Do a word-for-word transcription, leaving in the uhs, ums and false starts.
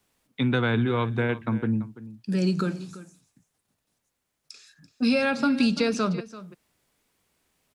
in the value of that company. Very good. Here are some features of this.